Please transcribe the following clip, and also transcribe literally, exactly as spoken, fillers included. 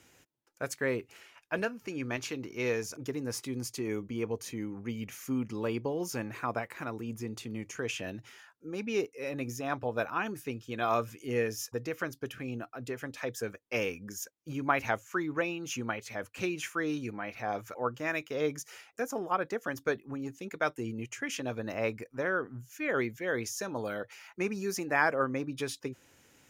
That's great. Another thing you mentioned is getting the students to be able to read food labels and how that kind of leads into nutrition. Maybe an example that I'm thinking of is the difference between different types of eggs. You might have free range, you might have cage free, you might have organic eggs. That's a lot of difference. But when you think about the nutrition of an egg, they're very, very similar. Maybe using that, or maybe just think